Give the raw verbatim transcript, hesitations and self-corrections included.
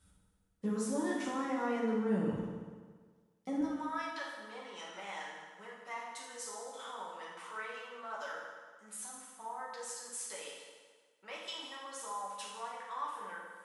There was not a dry eye in the room, and the mind of many a man went back to his old home and praying mother in some far distant state, making him resolve to write oftener